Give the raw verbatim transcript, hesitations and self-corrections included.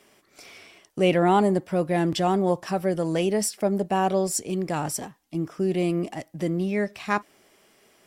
Later on in the program, John will cover the latest from the battles in Gaza, including the near cap